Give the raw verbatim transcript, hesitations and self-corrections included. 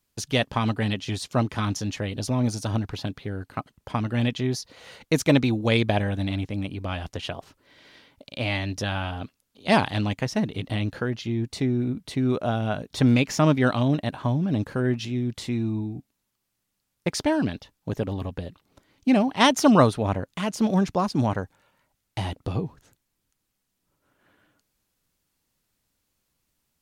just get pomegranate juice from concentrate, as long as it's one hundred percent pure pomegranate juice, it's going to be way better than anything that you buy off the shelf. And uh, yeah, and like I said, it, I encourage you to to uh, to make some of your own at home, and encourage you to experiment with it a little bit. You know, add some rose water, add some orange blossom water, add both.